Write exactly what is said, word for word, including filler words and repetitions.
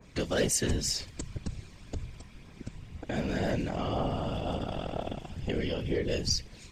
devices. And then, uh, here we go, here it is.